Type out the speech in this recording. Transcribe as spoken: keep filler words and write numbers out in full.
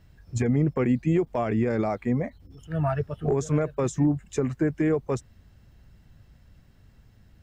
जमीन पड़ी थी जो पहाड़िया इलाके में, उसमें हमारे पशु उसमें पशु चलते थे और पशु